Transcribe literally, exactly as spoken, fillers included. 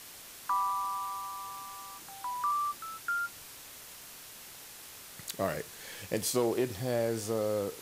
All right. And so it has uh,